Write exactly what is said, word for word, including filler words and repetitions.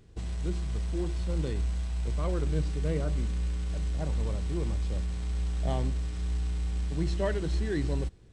This is the fourth Sunday. If I were to miss today, I'd be, I, I don't know what I'd do with myself. Um, we started a series on the